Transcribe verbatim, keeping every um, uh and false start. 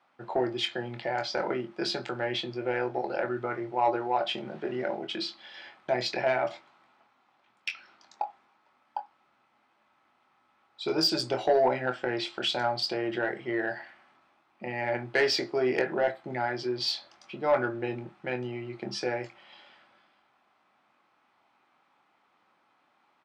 record the screencast. That way this information is available to everybody while they're watching the video, which is nice to have. So this is the whole interface for SoundStage right here, and basically it recognizes, if you go under men menu, you can say